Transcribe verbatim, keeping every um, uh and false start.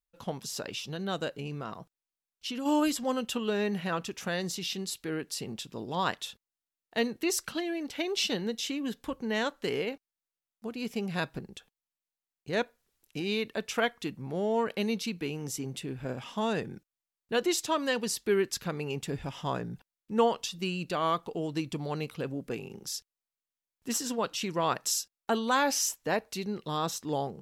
conversation, another email. She'd always wanted to learn how to transition spirits into the light. And this clear intention that she was putting out there, what do you think happened? Yep, it attracted more energy beings into her home. Now, this time there were spirits coming into her home, not the dark or the demonic level beings. This is what she writes. Alas, that didn't last long.